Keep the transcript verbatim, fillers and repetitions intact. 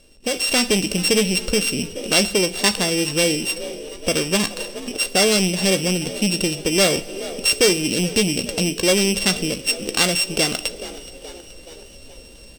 Not stopping to consider his pussy, rifle of hot-eyed rays, but a rock which fell on the head of one of the fugitives below, exposed the indignant and glowing countenance of Annis Gamet.